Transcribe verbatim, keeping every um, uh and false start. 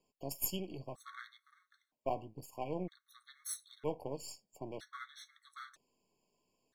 Das Ziel ihrer Vereinigung war die Befreiung Ilocos von der spanischen Gewalt.